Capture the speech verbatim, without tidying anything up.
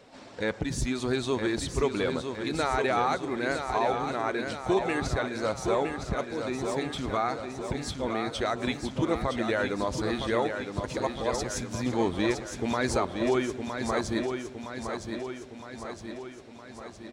é preciso resolver é esse preciso problema. Resolver e na área problema, agro, né, na área algo agro, na área de comercialização, para poder incentivar principalmente a agricultura familiar da nossa região, para que ela possa se desenvolver com mais apoio, com mais apoio, com mais apoio, com mais apoio, com mais apoio.